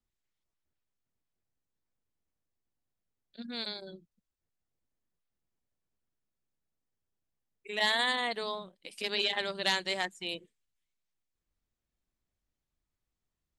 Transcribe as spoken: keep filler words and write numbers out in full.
Ujú. Claro, es que veías a los grandes así.